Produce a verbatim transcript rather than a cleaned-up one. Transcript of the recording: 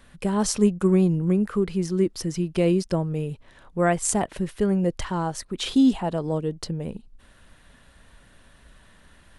ghastly grin wrinkled his lips as he gazed on me, where I sat fulfilling the task which he had allotted to me.